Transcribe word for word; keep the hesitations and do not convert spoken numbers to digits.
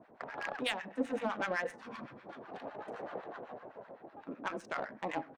Yeah, this is not memorized. I'm a star, I know.